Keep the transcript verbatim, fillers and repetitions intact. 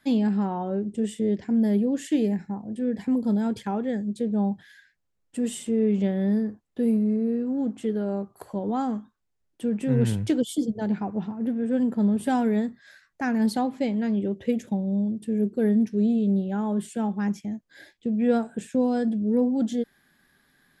也好，就是他们的优势也好，就是他们可能要调整这种，就是人对于物质的渴望，就是这个事嗯这个事情到底好不好？就比如说你可能需要人大量消费，那你就推崇就是个人主义，你要需要花钱。就比如说，就比如说物质。